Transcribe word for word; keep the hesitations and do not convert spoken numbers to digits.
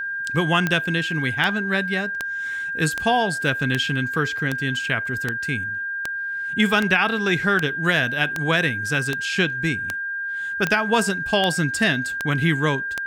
But one definition we haven't read yet is Paul's definition in First Corinthians chapter thirteen. You've undoubtedly heard it read at weddings as it should be. But that wasn't Paul's intent when he wrote